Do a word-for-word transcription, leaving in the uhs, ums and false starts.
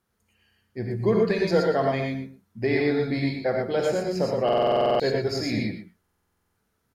If good things are coming, they will be a pleasant surprise, said the seal.